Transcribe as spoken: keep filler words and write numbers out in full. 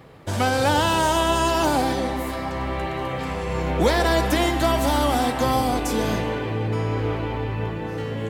My life, when I think of how I got here,